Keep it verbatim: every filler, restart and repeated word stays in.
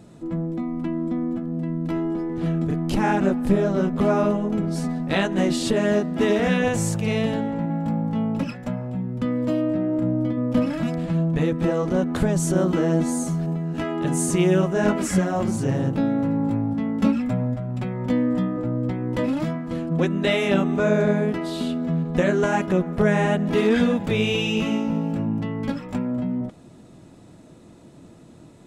The caterpillar grows and they shed their skin. They build a chrysalis and seal themselves in. When they emerge, they're like a brand new bee.